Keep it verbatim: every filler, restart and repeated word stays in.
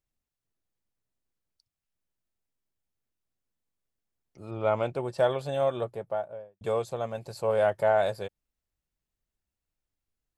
Lamento escucharlo, señor. Lo que pa- eh, yo solamente soy acá ese